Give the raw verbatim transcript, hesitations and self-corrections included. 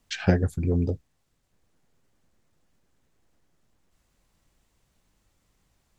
مش حاجة في اليوم ده.